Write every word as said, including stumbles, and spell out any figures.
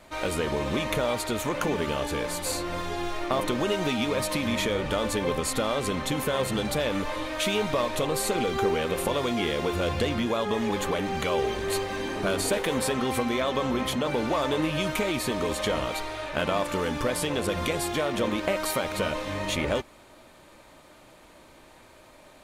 as they were recast as recording artists. After winning the U S T V show Dancing with the Stars in two thousand ten, she embarked on a solo career the following year with her debut album, which went gold. Her second single from the album reached number one in the U K singles chart, and after impressing as a guest judge on the X Factor, she helped